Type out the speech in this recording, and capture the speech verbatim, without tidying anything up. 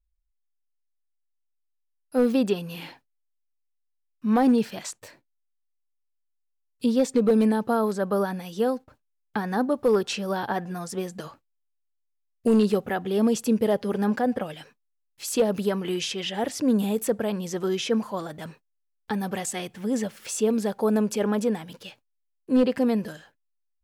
Введение. Манифест. Если бы менопауза была на Yelp, она бы получила одну звезду. У нее проблемы с температурным контролем. Всеобъемлющий жар сменяется пронизывающим холодом. Она бросает вызов всем законам термодинамики. Не рекомендую.